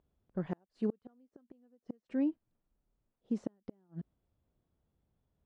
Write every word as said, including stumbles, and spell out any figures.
Perhaps you would tell me something of its history?" He sat down.